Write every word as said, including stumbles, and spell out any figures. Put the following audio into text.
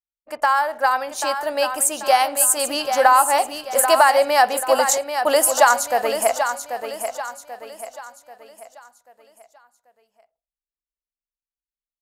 कितार ग्रामीण क्षेत्र में किसी गैंग से भी जुड़ाव है, इसके बारे में अभी पुलिस पुलिस जांच कर रही है।